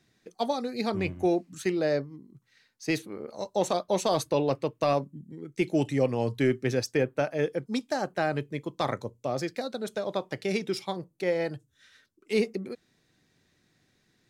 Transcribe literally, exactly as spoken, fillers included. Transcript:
Avaa nyt ihan mm. niin kuin silleen, siis osa, osastolla tota, tikut jonoon tyyppisesti, että et mitä tämä nyt niin kuin tarkoittaa. Siis käytännössä te otatte kehityshankkeen,